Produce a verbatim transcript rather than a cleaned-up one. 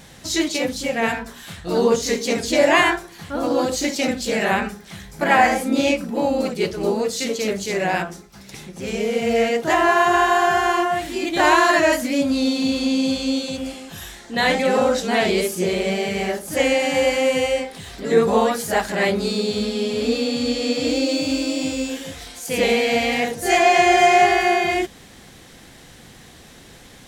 Лучше, чем вчера, лучше, чем вчера, лучше, чем вчера. Праздник будет лучше, чем вчера. Где-то гитара звенит, надежное сердце любовь сохрани. Сердце